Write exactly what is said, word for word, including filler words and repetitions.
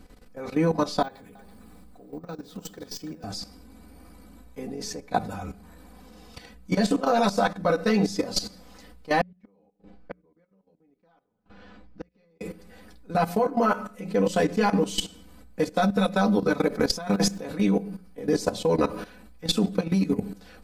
el río Masacre, con una de sus crecidas en ese canal. Y es una de las advertencias que ha hecho el gobierno dominicano de que la forma en que los haitianos están tratando de represar este río en esa zona es un peligro,